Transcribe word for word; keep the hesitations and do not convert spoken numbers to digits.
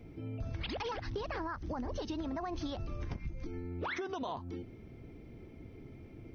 哎呀，别打了，我能解决你们的问题。真的吗？